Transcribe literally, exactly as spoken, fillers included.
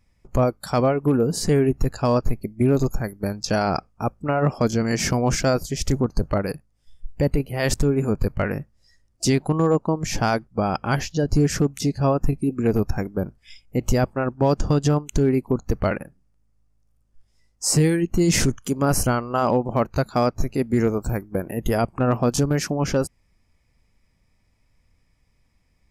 বা খাবারগুলো সেহরিতে খাওয়া থেকে বিরত থাকবেন, যা আপনার হজমের সমস্যা সৃষ্টি করতে পারে। পেটে গ্যাস তৈরি হতে পারে। যে কোনো রকম শাক বা আঁশ জাতীয় সবজি খাওয়া থেকে বিরত থাকবেন, এটি আপনার বদহজম তৈরি করতে পারে। সেহরিতে শুটকি মাছ রান্না ও ভর্তা খাওয়া থেকে বিরত থাকবেন, এটি আপনার হজমের সমস্যা